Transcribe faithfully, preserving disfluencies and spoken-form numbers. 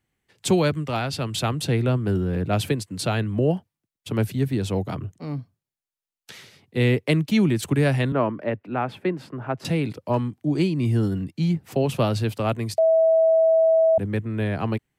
To af dem drejer sig om samtaler med øh, Lars Finstens egen mor, som er fireogfirs år gammel. Mm. Øh, angiveligt skulle det her handle om, at Lars Findsen har talt om uenigheden i Forsvarets efterretnings med den øh, amerikanske